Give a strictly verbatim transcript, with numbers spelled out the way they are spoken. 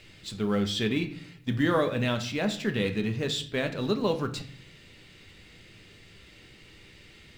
to the Rose City. The Bureau announced yesterday that it has spent a little over